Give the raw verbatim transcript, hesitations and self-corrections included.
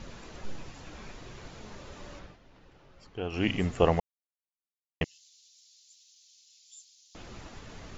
Скажи информацию.